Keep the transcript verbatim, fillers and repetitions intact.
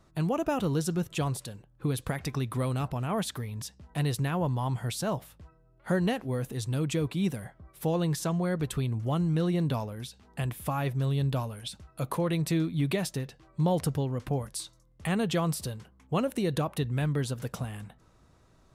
And what about Elizabeth Johnston, who has practically grown up on our screens and is now a mom herself? Her net worth is no joke either, falling somewhere between one million dollars and five million dollars, according to, you guessed it, multiple reports. Anna Johnston, one of the adopted members of the clan,